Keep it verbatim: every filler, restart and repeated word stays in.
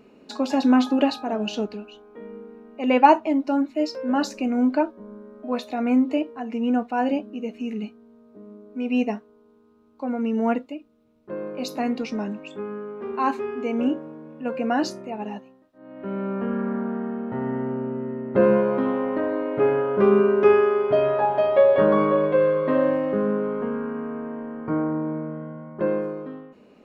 cosas más duras para vosotros. Elevad entonces más que nunca vuestra mente al Divino Padre y decidle: mi vida, como mi muerte, está en tus manos. Haz de mí lo que más te agrade.